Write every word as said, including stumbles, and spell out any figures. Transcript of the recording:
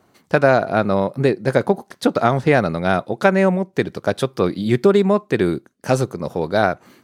ただあのでだからここちょっとアンフェアなのが、お金を持ってるとかちょっとゆとり持ってる家族の方が